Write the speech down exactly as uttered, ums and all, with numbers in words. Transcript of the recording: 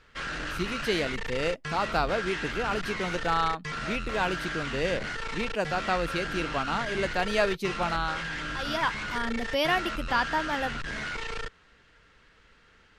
சிகிச்சை அளித்து தாத்தாவை வீட்டுக்கு அழைச்சிட்டு வந்துட்டான். வீட்டுக்கு அழைச்சிட்டு வந்து வீட்டுல தாத்தாவை சேர்த்தி இருப்பானா இல்ல தனியா வச்சிருப்பானா? ஐயா, அந்த பேராண்டிக்கு தாத்தா மேல